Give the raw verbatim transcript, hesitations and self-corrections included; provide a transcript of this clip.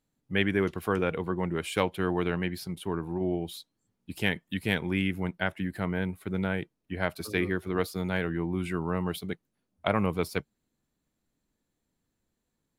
maybe they would prefer that over going to a shelter where there may be some sort of rules. You can't you can't leave when after you come in for the night. You have to stay mm-hmm. here for the rest of the night, or you'll lose your room or something. I don't know if that's type.